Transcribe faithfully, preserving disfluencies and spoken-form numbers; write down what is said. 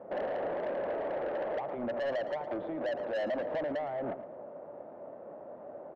Blocking the front of that track, we see that uh, number twenty-nine.